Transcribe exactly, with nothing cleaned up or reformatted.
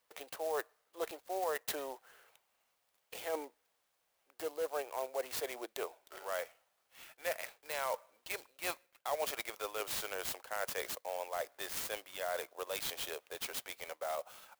looking toward, looking forward to him delivering on what he said he would do. Right. Now, now give give. I want you to give the listeners some context on like this symbiotic relationship that you're speaking about.